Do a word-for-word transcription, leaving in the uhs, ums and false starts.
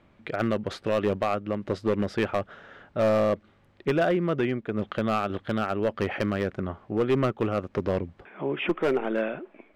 عندنا بأستراليا بعد لم تصدر نصيحة. آه إلى أي مدى يمكن القناع القناع الواقي حمايتنا، ولما كل هذا التضارب؟ شكرا على